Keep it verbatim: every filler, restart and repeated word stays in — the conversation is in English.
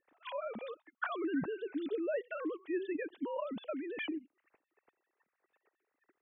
However, the computer lights are using a small ammunition.